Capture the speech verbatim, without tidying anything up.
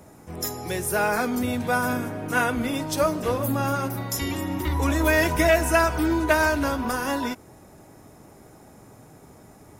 Meza miba na michongoma, uliwekeza muda na mali.